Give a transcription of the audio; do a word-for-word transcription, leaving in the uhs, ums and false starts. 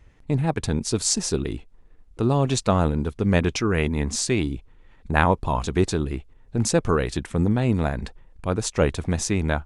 inhabitants of Sicily, the largest island of the Mediterranean Sea, now a part of Italy and separated from the mainland by the Strait of Messina.